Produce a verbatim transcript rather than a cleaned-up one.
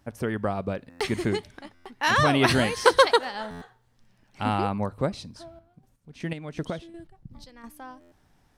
have to throw your bra, but good food. oh, plenty of drinks. Check that out. Uh, more questions. What's your name? What's your question? Janessa.